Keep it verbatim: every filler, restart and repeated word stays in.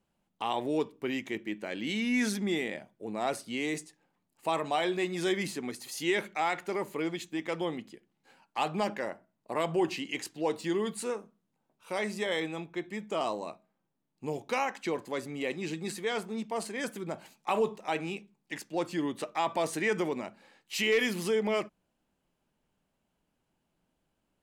А вот при капитализме у нас есть формальная независимость всех акторов рыночной экономики. Однако рабочий эксплуатируется хозяином капитала. Но как, черт возьми, они же не связаны непосредственно, а вот они эксплуатируются опосредованно через взаимоотношения.